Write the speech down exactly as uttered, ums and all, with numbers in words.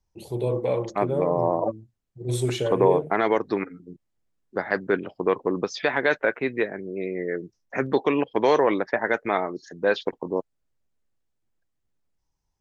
الخضار بقى وكده، الله. ورز خضار، وشعرية. انا برضو من بحب الخضار كله، بس في حاجات اكيد يعني. بتحب كل الخضار ولا في حاجات ما بتحبهاش في الخضار؟